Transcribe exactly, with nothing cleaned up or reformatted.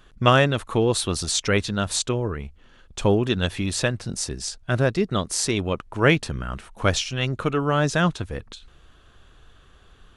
Mine, of course, was a straight enough story, told in a few sentences, and I did not see what great amount of questioning could arise out of it.